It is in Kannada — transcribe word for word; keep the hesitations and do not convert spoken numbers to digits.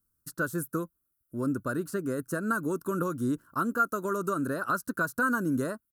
ಇಷ್ಟ ಶಿಸ್ತು. ಒಂದ್ ಪರೀಕ್ಷೆಗೆ ಚೆನ್ನಾಗ್ ಓದ್ಕೊಂಡ್ ಹೋಗಿ ಅಂಕ ತಗೊಳೋದು ಅಂದ್ರೆ ಅಷ್ಟ್ ಕಷ್ಟನಾ ನಿಂಗೆ?